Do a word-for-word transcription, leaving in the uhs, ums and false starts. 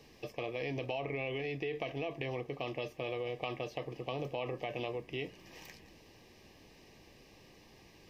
Colour இந்த border இதே பேட்டர்னில் அப்படியே உங்களுக்கு கான்ட்ராஸ்ட் கலர் கான்ட்ராஸ்ட்டாக கொடுத்துருப்பாங்க இந்த பார்டர் பேட்டர்னை ஒட்டி.